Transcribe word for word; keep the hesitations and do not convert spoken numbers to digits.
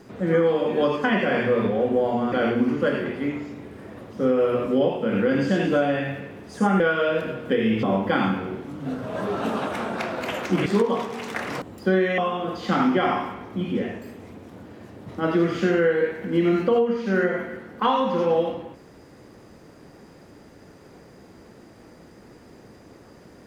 因为我我太太和我我们在入住在北京，呃，我本人现在算个北老干部，退休了，所以要强调一点，那就是你们都是澳洲。